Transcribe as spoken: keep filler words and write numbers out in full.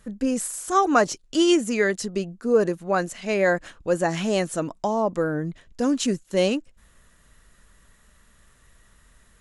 It'd be so much easier to be good if one's hair was a handsome auburn, don't you think?